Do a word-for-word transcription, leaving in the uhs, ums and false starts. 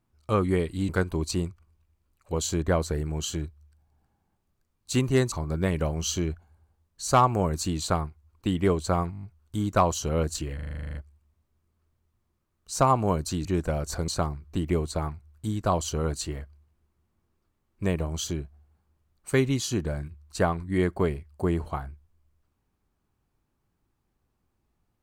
二月一根读经，我是廖哲一牧师。今天讲的内容是撒母耳记上第六章一到十二节。撒母耳记日的称上第六章一到十二节，内容是非利士人将约柜归还。